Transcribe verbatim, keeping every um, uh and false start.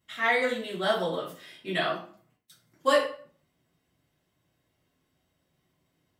entirely new level of, you know, what